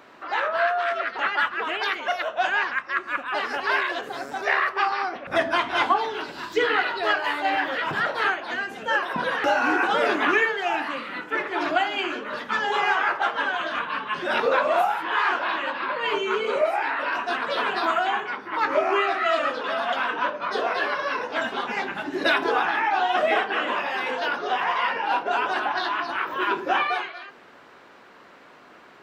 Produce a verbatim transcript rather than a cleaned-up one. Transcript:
Holy shit! Oh, weirdos! Freaking lame! Please! Fucking weirdos!